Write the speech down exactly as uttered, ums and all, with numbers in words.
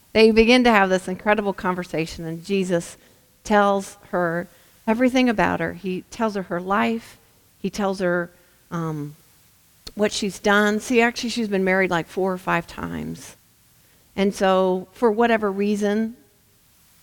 They begin to have this incredible conversation, and Jesus tells her everything about her. He tells her her life. He tells her um, what she's done. See, actually, she's been married like four or five times. And so, for whatever reason,